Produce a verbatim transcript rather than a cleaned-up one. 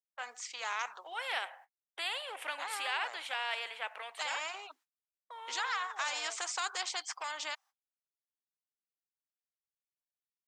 Frango desfiado. Ué, tem o frango é. desfiado? Já, ele já pronto? Tem. Já? Oh, já. Aí você só deixa descongelar.